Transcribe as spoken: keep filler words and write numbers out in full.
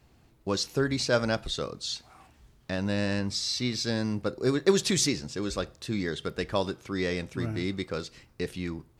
was thirty-seven episodes. And then season, but it was, it was two seasons. It was like two years, but they called it three A and three B right. because if you